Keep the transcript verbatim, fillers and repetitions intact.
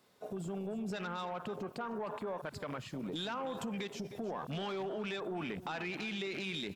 kuzungumza na hawa watoto tangu wakiwa katika mashule. Lao tungechukua moyo ule ule, ari ile ile,